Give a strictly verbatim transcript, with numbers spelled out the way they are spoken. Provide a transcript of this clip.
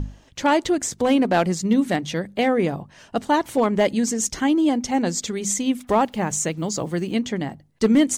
tried to explain about his new venture, Aereo, a platform that uses tiny antennas to receive broadcast signals over the internet. DeMint's